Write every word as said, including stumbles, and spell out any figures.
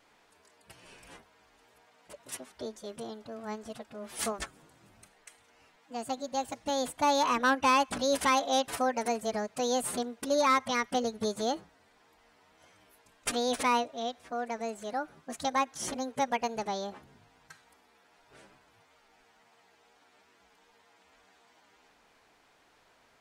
Fifty G B into one zero to four. जैसा कि देख सकते हैं इसका ये अमाउंट है three five eight four double zero. तो ये सिंपली आप यहाँ पे लिख दीजिए three five eight four double zero. उसके बाद श्रिंक पे बटन दबाइए।